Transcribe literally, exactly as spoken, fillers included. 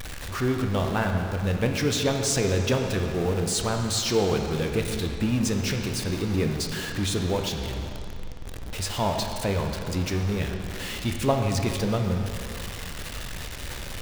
The crew could not land, but an adventurous young sailor jumped overboard and swam shoreward with a gift of beads and trinkets for the Indians who stood watching him. His heart failed as he drew near. He flung his gift among them.